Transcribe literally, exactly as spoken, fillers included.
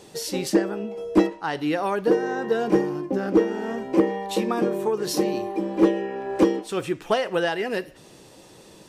C seven idea, or da da da da da, G minor for the C. So if you play it without in it,